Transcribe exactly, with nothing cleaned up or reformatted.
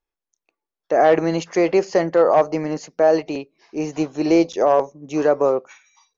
The administrative centre of the municipality is the village of Juraburg.